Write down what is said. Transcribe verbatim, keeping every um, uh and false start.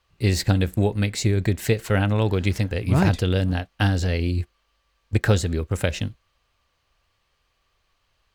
is kind of what makes you a good fit for analog, or do you think that you've right. had to learn that as a because of your profession?